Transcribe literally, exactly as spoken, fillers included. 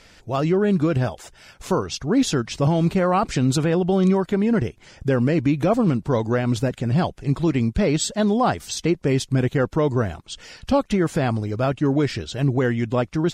while you're in good health. First, research the home care options available in your community. There may be government programs that can help, including PACE and LIFE, state-based Medicare programs. Talk to your family about your wishes and where you'd like to receive